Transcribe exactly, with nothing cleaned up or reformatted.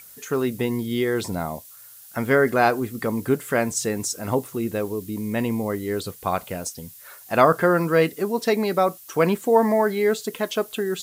literally been years now. I'm very glad we've become good friends since, and hopefully there will be many more years of podcasting. At our current rate, it will take me about twenty-four more years to catch up to your